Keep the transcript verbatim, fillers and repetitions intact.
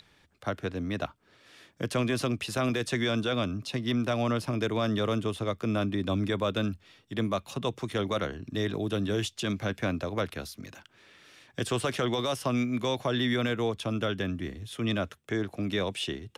발표됩니다. 정진석 비상대책위원장은 책임 당원을 상대로 한 여론조사가 끝난 뒤 넘겨받은 이른바 컷오프 결과를 내일 오전 열 시쯤 발표한다고 밝혔습니다. 조사 결과가 선거관리위원회로 전달된 뒤 순위나 득표율 공개 없이